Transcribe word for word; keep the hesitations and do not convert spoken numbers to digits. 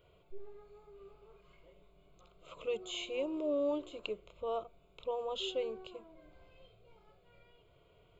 включи мультики про машинки